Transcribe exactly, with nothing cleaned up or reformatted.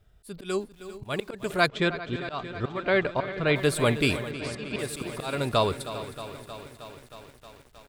స్థితులు మణికట్టు ఫ్రాక్చర్ లేదా రుమటాయిడ్ ఆర్థరైటిస్ వంటి సిపిఎస్కు కారణం కావచ్చు.